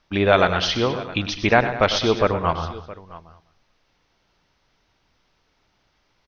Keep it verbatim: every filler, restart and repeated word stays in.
oblidar la nació inspirant passió per un home.